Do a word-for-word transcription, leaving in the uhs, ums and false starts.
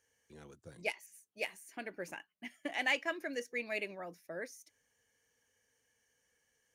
I would think. Yes. Yes. one hundred percent. And I come from the screenwriting world first.